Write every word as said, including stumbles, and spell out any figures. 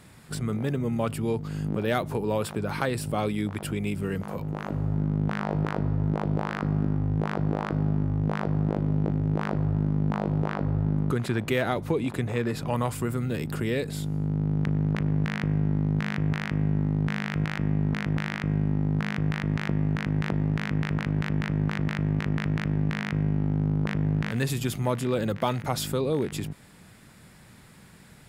maximum minimum module, where the output will always be the highest value between either input. Going to the gate output, you can hear this on-off rhythm that it creates. And this is just modulating a bandpass filter, which is